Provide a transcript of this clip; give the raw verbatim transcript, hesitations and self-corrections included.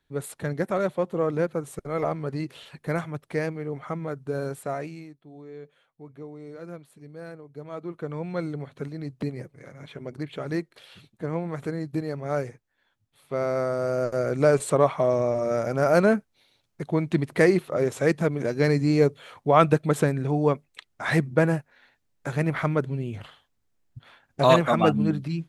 بس كان جات عليا فترة اللي هي بتاعت الثانوية العامة دي. كان أحمد كامل ومحمد آه، سعيد و... والج- وأدهم سليمان والجماعة دول كانوا هم اللي محتلين الدنيا، يعني عشان ما أكذبش عليك كانوا هم محتلين الدنيا معايا. فلا الصراحة أنا أنا كنت متكيف ساعتها من الأغاني ديت. وعندك مثلا اللي هو أحب أنا أغاني محمد منير. اه أغاني محمد منير طبعا. دي